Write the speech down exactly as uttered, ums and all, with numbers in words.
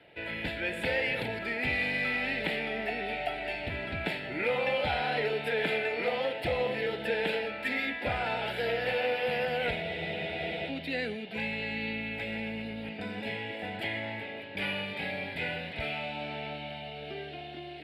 וזה ייחודי, לא רע יותר, לא טוב יותר, טיפה אחר, תרבות יהודי.